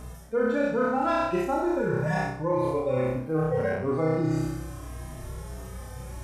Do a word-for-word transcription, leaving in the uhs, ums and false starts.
They're just, they're not, it's not that they're that gross, but like, they're, there's like these